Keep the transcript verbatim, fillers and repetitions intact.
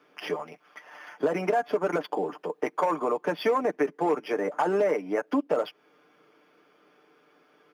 La ringrazio per l'ascolto e colgo l'occasione per porgere a lei e a tutta la